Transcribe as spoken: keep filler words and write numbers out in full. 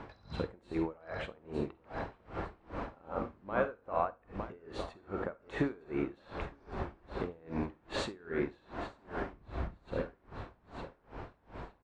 so I can see what I actually need. Um, my other thought is to hook up two of these in series. So